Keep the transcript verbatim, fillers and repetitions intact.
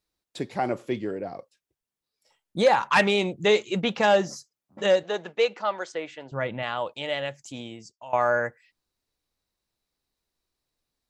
to kind of figure it out. Yeah, I mean, they, because the, the the big conversations right now in N F Ts are